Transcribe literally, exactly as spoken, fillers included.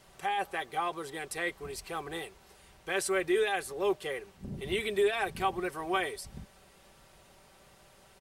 path that gobbler's going to take when he's coming in. Best way to do that is to locate him. And you can do that a couple different ways.